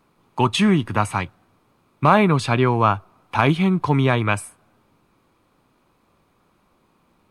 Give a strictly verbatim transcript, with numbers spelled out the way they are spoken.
ご注意ください。前の車両は大変混み合います。